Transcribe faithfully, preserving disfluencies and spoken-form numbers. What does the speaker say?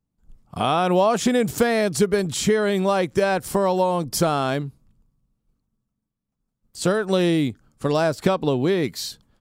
And Washington fans have been cheering like that for a long time. Certainly for the last couple of weeks.